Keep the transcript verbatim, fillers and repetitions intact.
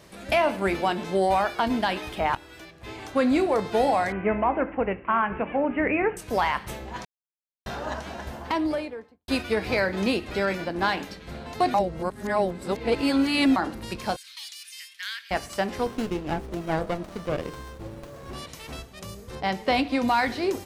Everyone wore a nightcap. When you were born, your mother put it on to hold your ears flat, and later to keep your hair neat during the night. But over because have central heating as we know them today. And thank you, Margie.